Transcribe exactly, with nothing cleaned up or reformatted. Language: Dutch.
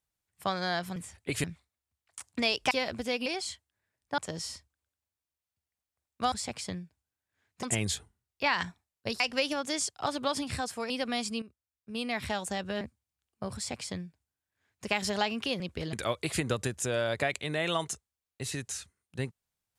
Van, uh, van het... Ik vind... Nee, kijk, je betekent is... Dat is... Wel seksen. Want, Eens. Ja. Weet je, kijk, weet je wat het is? Als er belastinggeld voor... Niet dat mensen die minder geld hebben... Mogen seksen. Dan krijgen ze gelijk een kind in die pillen. Oh, ik vind dat dit... Uh, kijk, in Nederland is het... Denk